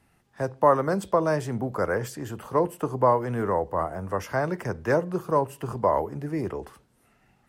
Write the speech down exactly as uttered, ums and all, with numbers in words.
Het parlementspaleis in Boekarest is het grootste gebouw in Europa en waarschijnlijk het derde grootste gebouw in de wereld.